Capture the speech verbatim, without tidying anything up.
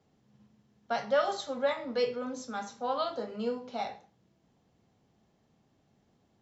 But those who rent bedrooms must follow the new cap.